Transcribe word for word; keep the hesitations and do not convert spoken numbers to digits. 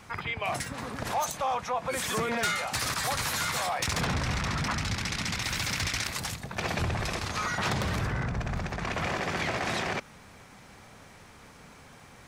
Team up. Hostile dropping into the area. Watch the sky.